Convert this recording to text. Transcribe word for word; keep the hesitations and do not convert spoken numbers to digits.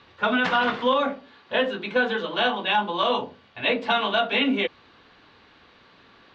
Coming up on the floor, that's because there's a level down below, and they tunneled up in here.